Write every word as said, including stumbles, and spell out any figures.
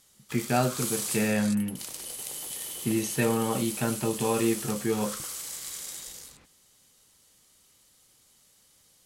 più che altro perché mh, esistevano i cantautori proprio